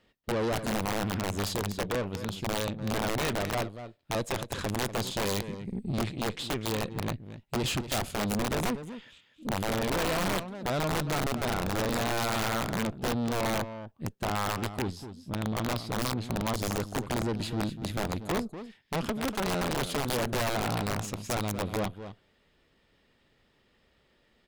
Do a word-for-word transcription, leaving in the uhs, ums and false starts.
הוא היה כמובן זה שמדבר וזה שמלמד, אבל היה צריך את החברותא שיקשיב ויהיה שותף ללימוד הזה. והוא היה לומד, הוא היה לומד בעמידה, הוא היה נותן לו את הריכוז. הוא היה ממש ממש ממש זקוק לזה בשביל הריכוז. והחברותא היה יושב לידו על הספסל הגבוה.